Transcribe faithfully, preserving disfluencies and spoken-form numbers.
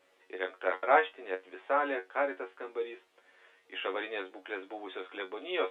įrengta raštinė, dvisalė, karitas kambarys. Iš avarinės būklės buvusios klebonijos